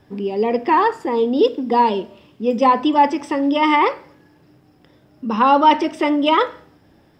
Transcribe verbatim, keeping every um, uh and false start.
दिया। लड़का, सैनिक, गाय, ये जातिवाचक संज्ञा है। भाववाचक संज्ञा